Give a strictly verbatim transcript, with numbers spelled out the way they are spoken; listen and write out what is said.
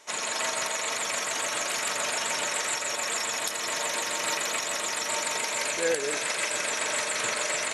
There it is.